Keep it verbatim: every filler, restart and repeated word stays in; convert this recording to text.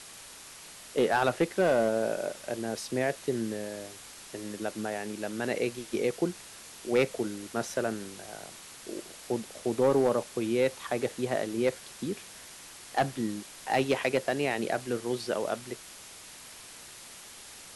إيه على فكرة، انا سمعت ان ان لما يعني لما انا اجي اكل واكل مثلا خض- خضار ورقيات، حاجة فيها الياف كتير قبل اي حاجة تانية، يعني قبل الرز او قبل